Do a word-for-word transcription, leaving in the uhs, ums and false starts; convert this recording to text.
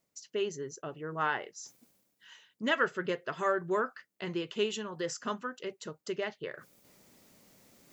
phases of your lives. Never forget the hard work and the occasional discomfort it took to get here.